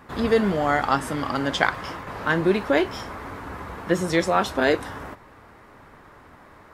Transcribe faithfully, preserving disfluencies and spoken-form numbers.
even more awesome on the track. I'm Booty Quake. This is your Slosh Pipe.